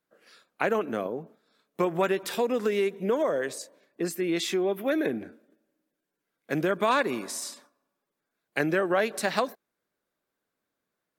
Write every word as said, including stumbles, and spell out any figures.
I don't know. But what it totally ignores is the issue of women and their bodies and their right to health.